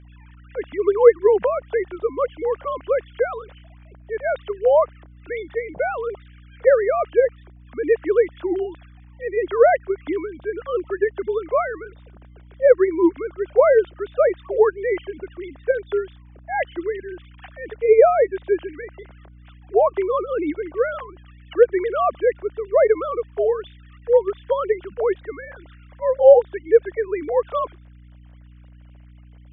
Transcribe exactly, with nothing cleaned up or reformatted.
A humanoid robot faces a much more complex challenge. It has to walk, maintain balance, carry objects, manipulate tools, and interact with humans in unpredictable environments. Every movement requires precise coordination between sensors, actuators, and A I decision-making. Walking on uneven ground, gripping an object with the right amount of force, or responding to voice commands are all significantly more complex.